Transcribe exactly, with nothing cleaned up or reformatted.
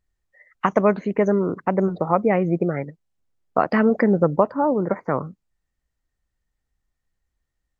حتى برضو في كذا من- حد من صحابي عايز يجي معانا، وقتها ممكن نظبطها ونروح سوا.